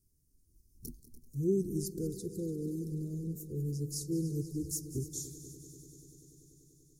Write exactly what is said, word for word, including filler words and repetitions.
Hood is particularly known for his extremely quick speech.